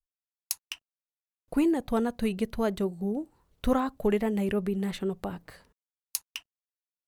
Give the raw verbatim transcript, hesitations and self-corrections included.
Kwĩna twana tũingĩ twa njogu tũrakũrĩra Nairobi National Park.